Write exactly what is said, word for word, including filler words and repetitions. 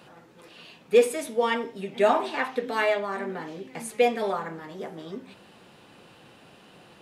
This is one you don't have to buy a lot of money, uh, spend a lot of money, I mean.